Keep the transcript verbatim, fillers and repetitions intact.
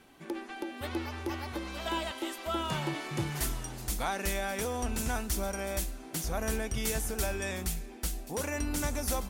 Gare ayon nan soare soare le ki esulalen uren nage so